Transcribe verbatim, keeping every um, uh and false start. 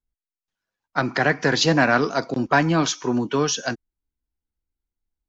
Amb caràcter general, acompanya els promotors en